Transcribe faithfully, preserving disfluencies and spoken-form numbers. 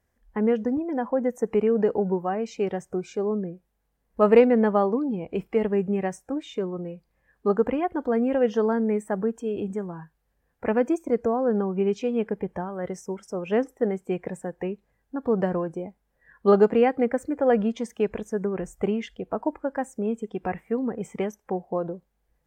а между ними находятся периоды убывающей и растущей Луны. Во время новолуния и в первые дни растущей Луны благоприятно планировать желанные события и дела, проводить ритуалы на увеличение капитала, ресурсов, женственности и красоты, на плодородие, благоприятные косметологические процедуры, стрижки, покупка косметики, парфюма и средств по уходу.